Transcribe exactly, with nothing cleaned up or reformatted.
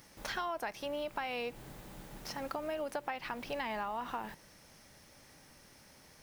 ถ้าออกจากที่นี่ไปฉันก็ไม่รู้จะไปทำที่ไหนแล้วอะค่ะ